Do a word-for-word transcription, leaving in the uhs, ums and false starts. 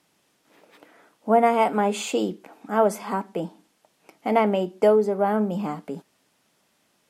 When I had my sheep, I was happy, and I made those around me happy.